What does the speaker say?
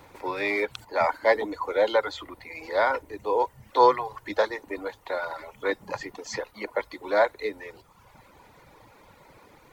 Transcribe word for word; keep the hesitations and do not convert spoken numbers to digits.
poder trabajar en mejorar la resolutividad de todo, todos los hospitales de nuestra red asistencial y en particular en el